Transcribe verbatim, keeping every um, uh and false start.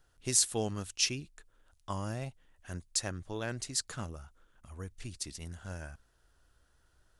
His form of cheek, eye, and temple, and his colour are repeated in her.